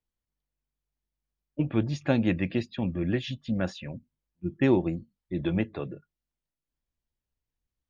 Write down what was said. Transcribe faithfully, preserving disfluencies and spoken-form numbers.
On peut distinguer des questions de légitimation, de théorie et de méthode.